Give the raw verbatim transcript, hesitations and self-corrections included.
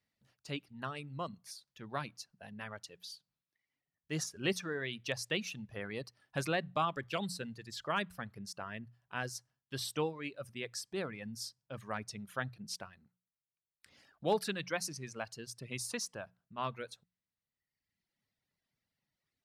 take nine months to write their narratives. This literary gestation period has led Barbara Johnson to describe Frankenstein as the story of the experience of writing Frankenstein. Walton addresses his letters to his sister, Margaret